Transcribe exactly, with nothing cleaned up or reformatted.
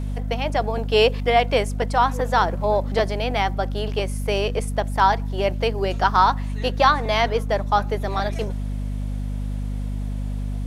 सकते हैं जब उनके रिलेटिव्स पचास हजार हो। जज ने नैब वकील के से इस्तफसार करते हुए कहा कि क्या नैब इस दरख्वास्त जमानत की